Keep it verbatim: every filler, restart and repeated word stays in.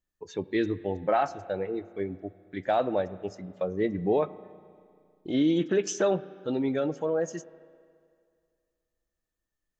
o seu peso com os braços também foi um pouco complicado, mas eu consegui fazer de boa. E flexão, se eu não me engano, foram esses